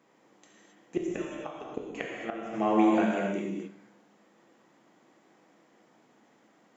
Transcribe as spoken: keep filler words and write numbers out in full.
Please tell me how to cook caramelized Maui onion dip.